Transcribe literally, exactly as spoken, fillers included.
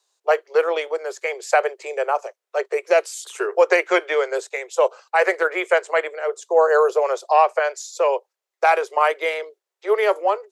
like literally win this game seventeen to nothing. Like they, that's true. What they could do in this game. So I think their defense might even outscore Arizona's offense. So that is my game. Do you only have one